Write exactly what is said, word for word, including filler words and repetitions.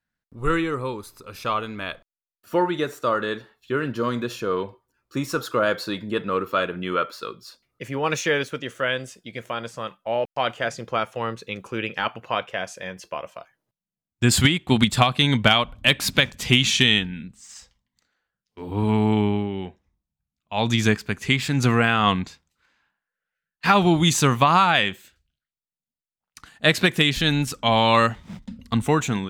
We're your hosts, Ashad and Matt. Before we get started, if you're enjoying this show, please subscribe so you can get notified of new episodes. If you want to share this with your friends, you can find us on all podcasting platforms, including Apple Podcasts and Spotify. This week, we'll be talking about expectations. Oh, all these expectations around. How will we survive? Expectations are, unfortunately,